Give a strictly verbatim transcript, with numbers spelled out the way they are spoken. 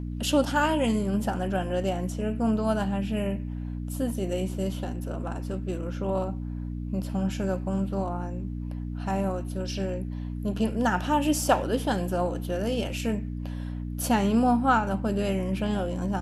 受他人影响的转折点，其实更多的还是自己的一些选择吧。就比如说你从事的工作啊，还有就是你平哪怕是小的选择，我觉得也是潜移默化的会对人生有影响。